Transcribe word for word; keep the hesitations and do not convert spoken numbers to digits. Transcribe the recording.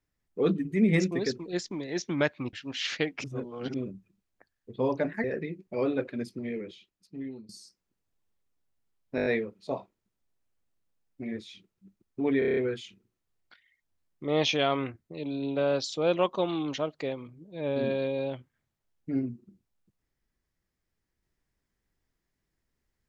قلت اديني هنت اسمه كده. اسم اسم اسم متني، مش مش فاكر هو. هو كان حاجة دي، أقول لك كان اسمه إيه يا باشا؟ اسمه يونس. أيوه صح. ماشي. قول يا باشا. ماشي يا عم، السؤال رقم مش عارف كام. آه... مم.